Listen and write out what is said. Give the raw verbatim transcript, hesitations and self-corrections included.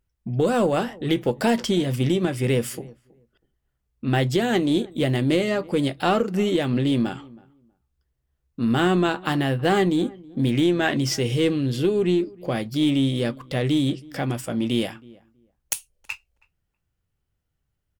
Bwawa lipo kati ya vilima virefu. Majani yanamea kwenye ardhi ya mlima. Mama anadhani milima ni sehemu nzuri kwa ajili ya kutalii kama familia.